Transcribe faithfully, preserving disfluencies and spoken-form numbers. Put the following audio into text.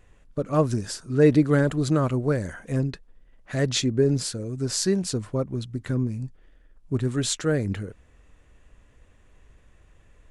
But of this Lady Grant was not aware, and, had she been so, the sense of what was becoming would have restrained her.